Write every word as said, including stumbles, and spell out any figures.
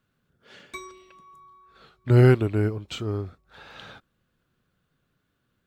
Nee, nee, nee. Und äh,